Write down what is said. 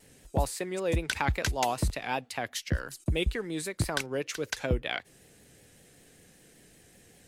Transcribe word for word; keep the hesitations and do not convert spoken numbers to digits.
while simulating packet loss to add texture. Make your music sound rich with codec.